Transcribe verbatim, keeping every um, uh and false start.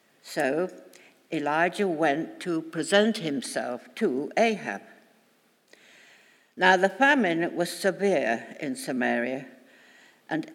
So Elijah went to present himself to Ahab. Now the famine was severe in Samaria, and